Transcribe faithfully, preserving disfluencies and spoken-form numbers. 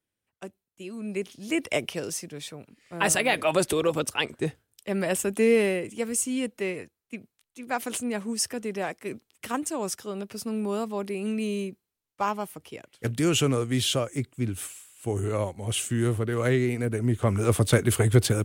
Og det er jo en lidt, lidt akavet situation. Ej, så kan jeg godt forstå, at du har fortrængt det. Jamen altså, det, jeg vil sige, at det, det, det er i hvert fald sådan, jeg husker det der grænseoverskridende på sådan nogle måder, hvor det egentlig bare var forkert. Jamen, det er jo sådan noget, vi så ikke ville få høre om os fyre, for det var ikke en af dem, I kom ned og fortalte i frikvarteret.